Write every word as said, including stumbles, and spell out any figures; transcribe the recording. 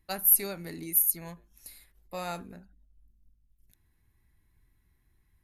Lazio è bellissimo. Poi vabbè.